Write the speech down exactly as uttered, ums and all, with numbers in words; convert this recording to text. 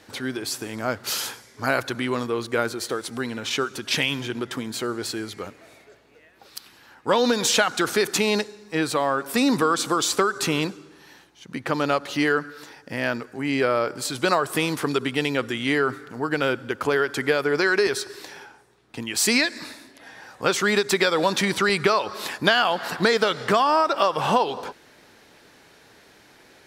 through this thing. I might have to be one of those guys that starts bringing a shirt to change in between services, but Romans chapter fifteen is our theme verse, verse thirteen. Should be coming up here. And we uh, this has been our theme from the beginning of the year, and we're going to declare it together. There it is. Can you see it? Let's read it together. One, two, three, go. Now, may the God of hope